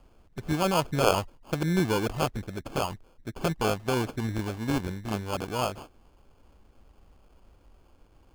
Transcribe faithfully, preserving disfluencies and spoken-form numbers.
If he went off now, heaven knew what would happen to the town, the temper of those whom he was leaving being what it was.